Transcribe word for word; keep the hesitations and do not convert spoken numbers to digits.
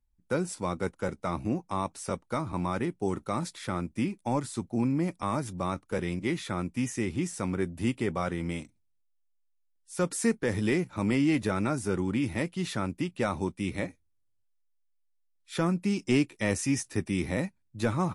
तल स्वागत करता हूं आप सबका हमारे पॉडकास्ट शांति और सुकून में। आज बात करेंगे शांति से ही समृद्धि के बारे में। सबसे पहले हमें ये जानना जरूरी है कि शांति क्या होती है। शांति एक ऐसी स्थिति है जहां